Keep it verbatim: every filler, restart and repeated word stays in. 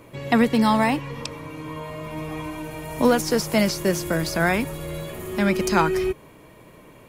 Everything all right? Well, let's just finish this first, all right? Then we can talk.